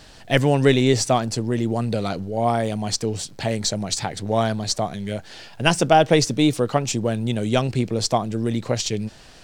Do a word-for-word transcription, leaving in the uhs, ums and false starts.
everyone really is starting to really wonder, like, why am I still paying so much tax? Why am I starting? Uh, and that's a bad place to be for a country when, you know, young people are starting to really question